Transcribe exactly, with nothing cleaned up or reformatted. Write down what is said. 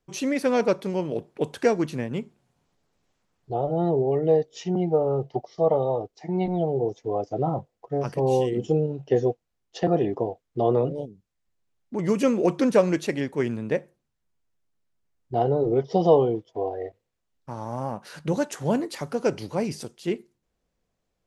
취미 생활 같은 건 어, 어떻게 하고 지내니? 나는 원래 취미가 독서라 책 읽는 거 좋아하잖아. 아, 그래서 그치. 요즘 계속 책을 읽어. 너는? 어. 뭐 요즘 어떤 장르 책 읽고 있는데? 나는 웹소설 좋아해. 아, 너가 좋아하는 작가가 누가 있었지?